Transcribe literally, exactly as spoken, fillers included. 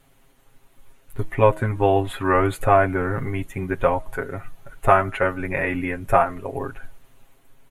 The plot involves Rose Tyler meeting the Doctor, a time-traveling alien Time Lord.